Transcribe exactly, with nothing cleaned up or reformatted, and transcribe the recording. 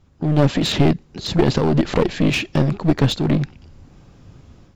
Una Fish Head, Sweet and Sour Deep Fried Fish, and Kuih Kasturi.